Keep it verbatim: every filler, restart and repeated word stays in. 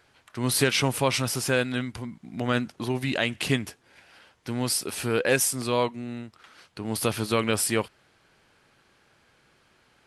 Du musst dir jetzt schon vorstellen, dass das ja in dem P- Moment so wie ein Kind. Du musst für Essen sorgen, du musst dafür sorgen, dass sie auch